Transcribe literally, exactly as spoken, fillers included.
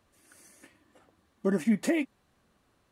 But if you take